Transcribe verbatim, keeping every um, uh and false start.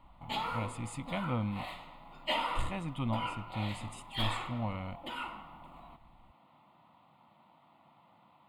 Voilà, c'est, c'est quand même euh, très étonnant cette, euh, cette situation. Euh,